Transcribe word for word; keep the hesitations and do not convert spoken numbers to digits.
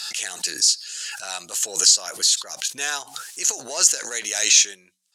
counters um, before the site was scrubbed. Now, if it was that radiation